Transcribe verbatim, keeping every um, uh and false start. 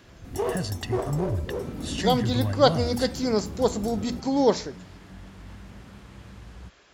Самый деликатный никотина способа убить лошадь.